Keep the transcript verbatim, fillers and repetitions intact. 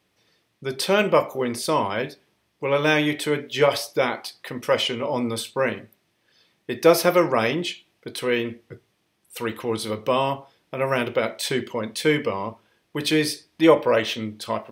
The turnbuckle inside will allow you to adjust that compression on the spring. It does have a range between three quarters of a bar and around about two point two bar, which is the operation type of